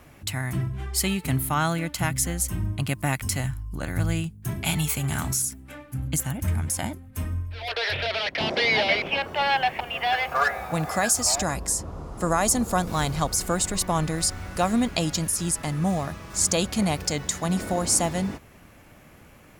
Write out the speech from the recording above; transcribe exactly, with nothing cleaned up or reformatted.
turn so you can file your taxes and get back to literally anything else. Is that a drum set? When crisis strikes, Verizon Frontline helps first responders, government agencies, and more stay connected twenty-four seven